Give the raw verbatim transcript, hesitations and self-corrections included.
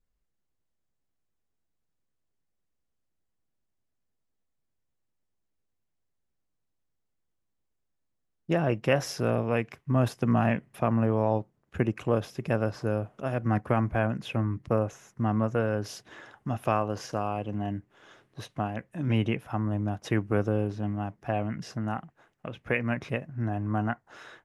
Yeah, I guess so. Like most of my family were all pretty close together. So I had my grandparents from both my mother's, my father's side, and then just my immediate family, my two brothers and my parents, and that that was pretty much it. And then when I,